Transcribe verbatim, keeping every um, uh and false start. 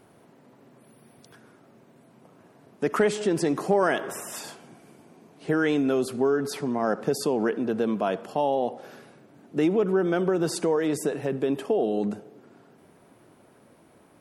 The Christians in Corinth, hearing those words from our epistle written to them by Paul, they would remember the stories that had been told